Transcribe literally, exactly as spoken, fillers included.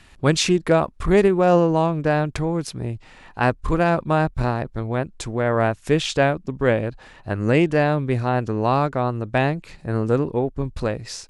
When she'd got pretty well along down towards me, I put out my pipe and went to where I fished out the bread and lay down behind a log on the bank in a little open place.